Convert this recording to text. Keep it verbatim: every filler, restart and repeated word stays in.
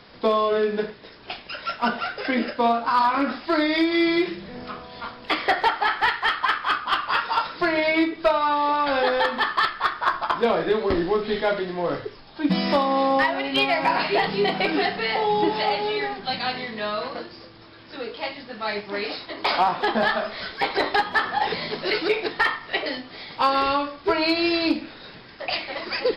Falling, I'm free, but I'm free. Free falling. No, it didn't work. It won't pick up anymore. Free falling. I wouldn't either. Did you clip it to the edge of your, like on your nose, so it catches the vibration? I'm free.